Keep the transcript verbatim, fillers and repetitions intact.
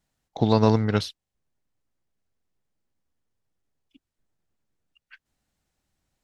Kullanalım biraz.